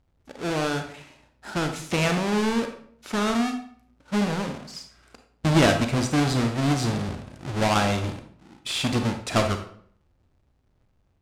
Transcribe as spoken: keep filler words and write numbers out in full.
or her family from? Who knows? Yeah, because there's a reason why she didn't tell her